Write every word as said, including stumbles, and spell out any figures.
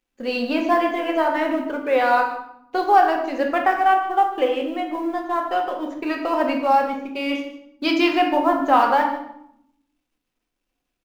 Three, ये सारी जगह जाना है रुद्रप्रयाग, तो वो अलग चीज है। बट अगर आप थोड़ा प्लेन में घूमना चाहते हो तो उसके लिए तो हरिद्वार, ऋषिकेश, ये चीजें बहुत ज्यादा है।